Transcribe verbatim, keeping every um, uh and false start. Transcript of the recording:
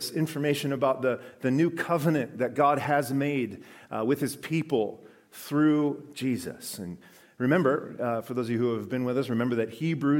information about the, the new covenant that God has made uh, with his people through Jesus. And remember, uh, for those of you who have been with us, remember that Hebrews